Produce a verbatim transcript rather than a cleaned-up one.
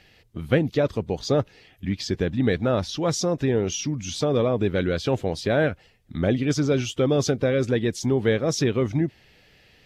vingt-quatre pour cent, lui qui s'établit maintenant à soixante et un sous du cent dollars d'évaluation foncière. Malgré ces ajustements, Sainte-Thérèse-de-la-Gatineau verra ses revenus